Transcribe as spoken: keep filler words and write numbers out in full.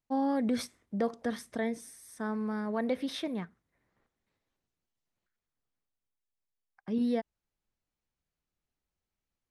Oh, dus Doctor Strange sama WandaVision ya? Iya,